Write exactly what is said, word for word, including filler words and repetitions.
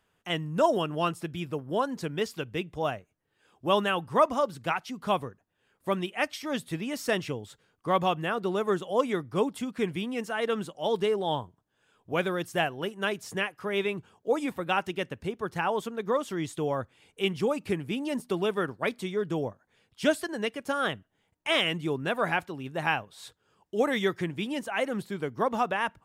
And no one wants to be the one to miss the big play. Well, now Grubhub's got you covered. From the extras to the essentials, Grubhub now delivers all your go-to convenience items all day long. Whether it's that late-night snack craving or you forgot to get the paper towels from the grocery store, enjoy convenience delivered right to your door, just in the nick of time. And you'll never have to leave the house. Order your convenience items through the Grubhub app